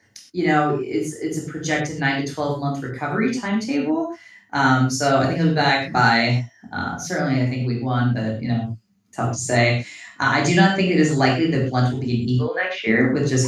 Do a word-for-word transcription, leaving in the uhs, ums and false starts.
You know, it's it's a projected nine to twelve month recovery timetable. Um, so I think he'll be back by, uh, certainly I think week one, but, you know, tough to say. Uh, I do not think it is likely that Blount will be an Eagle next year with just